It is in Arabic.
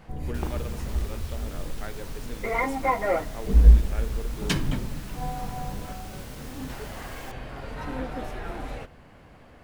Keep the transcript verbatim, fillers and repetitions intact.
كل مره مثلا خلال شهر او حاجه بحيث ان الجسم يتعود، لان انت عارف برضه